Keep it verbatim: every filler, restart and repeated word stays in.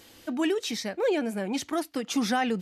Болючіше, ну я не знаю, ніж просто чужа людина.